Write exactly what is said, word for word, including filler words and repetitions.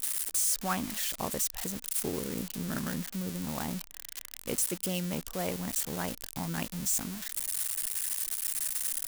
swinish, all this peasant foolery, he murmured, moving away. It's the game they play when it's light all night in summer.